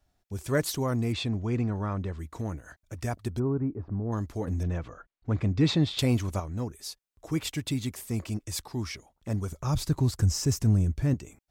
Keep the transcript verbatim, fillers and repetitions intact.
With threats to our nation waiting around every corner, adaptability is more important than ever. When conditions change without notice, quick strategic thinking is crucial. And with obstacles consistently impending,